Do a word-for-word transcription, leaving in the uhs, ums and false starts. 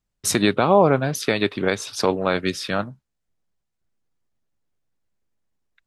Seria da hora, né? Se ainda tivesse solo um leve esse ano.